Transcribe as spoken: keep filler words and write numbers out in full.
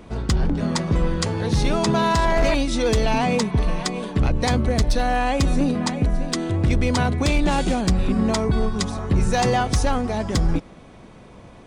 Cause you my angel light, my temperature rising. You be my queen, I don't need no rules. It's a love song, I don't need